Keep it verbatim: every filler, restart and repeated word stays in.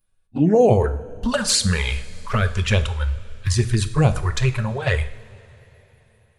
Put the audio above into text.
"Lord, bless me!" cried the gentleman, as if his breath were taken away.